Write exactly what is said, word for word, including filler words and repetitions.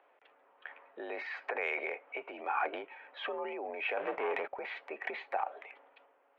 Le streghe ed i maghi sono gli unici a vedere questi cristalli.